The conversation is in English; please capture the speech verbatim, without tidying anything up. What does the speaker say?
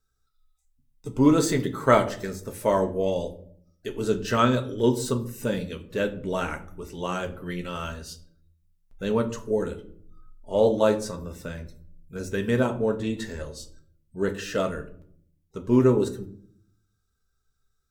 The Buddha seemed to crouch against the far wall. It was a giant, loathsome thing of dead black with live green eyes. They went toward it, all lights on the thing, and as they made out more details, Rick shuddered. The Buddha was com-